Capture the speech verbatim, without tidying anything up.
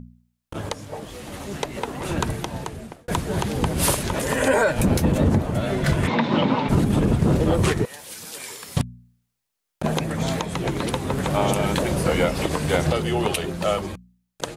Uh, I think so, yeah. Yeah, no, the oily. Um,